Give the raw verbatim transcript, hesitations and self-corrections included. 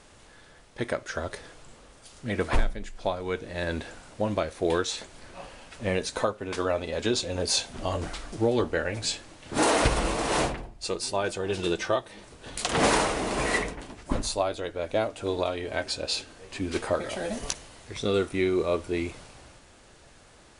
pickup truck made of half inch plywood and one by fours, and it's carpeted around the edges, and it's on roller bearings, so it slides right into the truck and slides right back out to allow you access to the cargo. There's another view of the